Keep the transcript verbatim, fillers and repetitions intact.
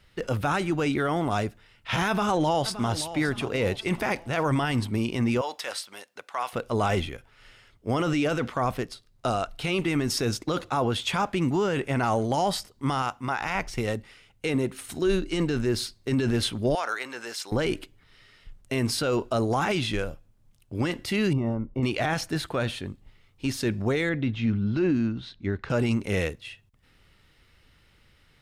Evaluate your own life. Have I lost my spiritual edge? In fact, that reminds me, in the Old Testament, the prophet Elijah, one of the other prophets uh, came to him and says, look, I was chopping wood and I lost my, my axe head and it flew into this, into this water, into this lake. And so Elijah went to him and he asked this question. He said, where did you lose your cutting edge?